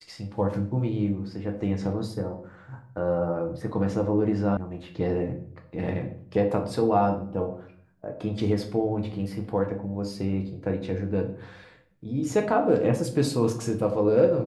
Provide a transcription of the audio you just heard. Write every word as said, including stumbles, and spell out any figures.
que se importam comigo, você já tem essa noção. Ah, você começa a valorizar realmente quer, é, quer estar do seu lado. Então, ah, quem te responde, quem se importa com você, quem está aí te ajudando. E você acaba, essas pessoas que você está falando,